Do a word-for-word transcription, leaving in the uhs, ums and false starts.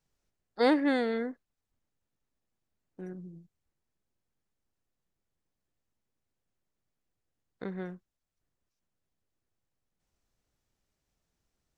Uhum. Uhum. Uhum.